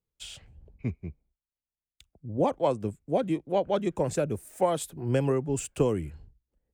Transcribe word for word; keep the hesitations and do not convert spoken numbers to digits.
What was the what do you what what do you consider the first memorable story